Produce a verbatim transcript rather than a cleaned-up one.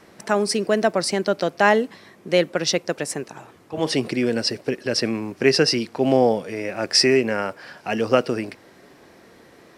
Hasta un cincuenta por ciento total del proyecto presentado. ¿Cómo se inscriben las, las empresas y cómo eh, acceden a, a los datos de inscripción?